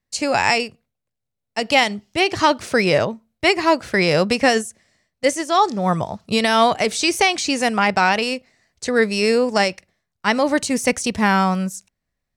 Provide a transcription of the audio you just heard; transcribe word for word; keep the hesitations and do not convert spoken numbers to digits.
Two, I, again, big hug for you. Big hug for you because this is all normal. You know, if she's saying she's in my body to review, like, I'm over two hundred sixty pounds.